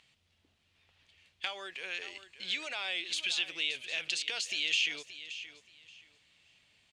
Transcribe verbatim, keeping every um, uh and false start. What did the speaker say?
Howard, uh, you and I specifically have, have discussed the issue